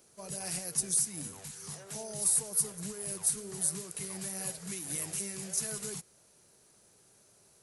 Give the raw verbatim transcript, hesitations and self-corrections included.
What I had to see, all sorts of weird tools looking at me and interrogate.